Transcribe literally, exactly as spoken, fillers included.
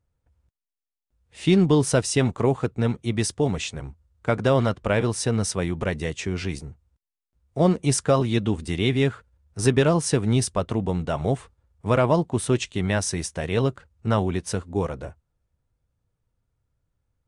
Финн был совсем крохотным и беспомощным, когда он отправился на свою бродячую жизнь. Он искал еду в деревьях, забирался вниз по трубам домов, воровал кусочки мяса из тарелок на улицах города.